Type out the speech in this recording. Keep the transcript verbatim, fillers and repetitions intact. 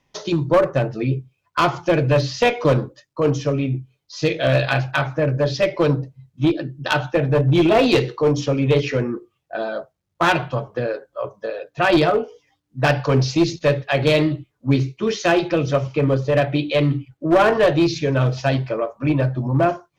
importantly, after the second consolid, uh, after the second, the, after the delayed consolidation uh, part of the of the trial, that consisted again with two cycles of chemotherapy and one additional cycle of blinatumomab,